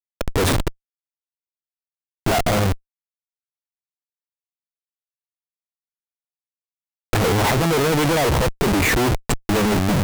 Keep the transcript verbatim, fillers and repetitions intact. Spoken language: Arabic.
وحكم الرياضي ده على الخط بيشوف